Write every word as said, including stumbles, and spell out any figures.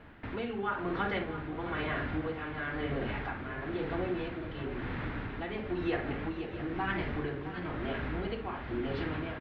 ไม่รู้ว่ามึงเข้าใจมึงกูบ้างไหมอ่ะกูไปทำงานเลยเลยกลับมาน้ำเย็นก็ไม่มีให้กูกินแล้วเนี่ยกูเหยียบเนี่ยกูเหยียบยันบ้านเนี่ยกูเดินบนถนนเนี่ยมึงไม่ได้กวาดถูเลยใช่ไหมเนี่ย